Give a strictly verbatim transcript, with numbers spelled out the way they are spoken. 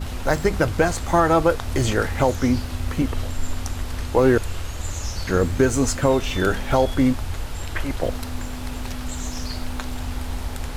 I think the best part of it is you're helping people. Whether you're, you're a business coach, you're helping people.